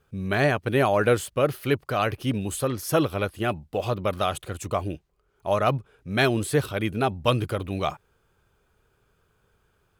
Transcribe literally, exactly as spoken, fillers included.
میں اپنے آرڈرز پر flip cart کی مسلسل غلطیاں بہت برداشت کر چکا ہوں اور اب میں ان سے خریدنا بند کر دوں گا۔